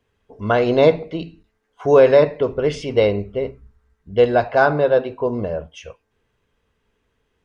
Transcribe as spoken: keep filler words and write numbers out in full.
Mainetti fu eletto presidente della Camera di Commercio.